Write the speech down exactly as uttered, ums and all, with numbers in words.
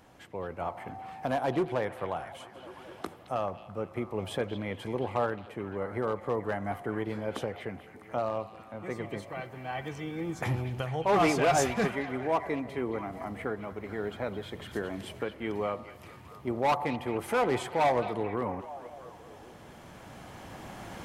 explore adoption. And I, I do play it for laughs. Uh, but people have said to me it's a little hard to uh, hear our program after reading that section. Uh, I yes, think you describe the magazines and the whole oh, process. Oh, well, because you, you walk into, and I'm, I'm sure nobody here has had this experience, but you, uh, you walk into a fairly squalid little room.